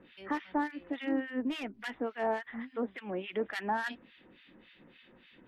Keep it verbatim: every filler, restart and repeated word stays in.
発散するね、場所がどうしてもいるかな。